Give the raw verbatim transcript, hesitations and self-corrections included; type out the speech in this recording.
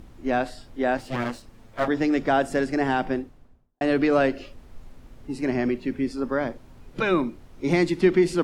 yes, yes, yes, everything that God said is going to happen. And it would be like, he's going to hand me two pieces of bread. Boom. He hands you two pieces of